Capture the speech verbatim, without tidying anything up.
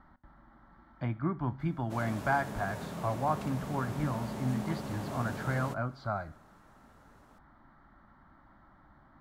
A group of people wearing backpacks are walking toward hills in the distance on a trail outside.